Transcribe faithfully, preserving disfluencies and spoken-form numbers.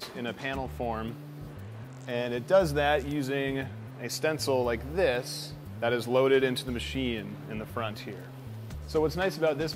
in a panel form. And it does that using a stencil like this that is loaded into the machine in the front here. So what's nice about this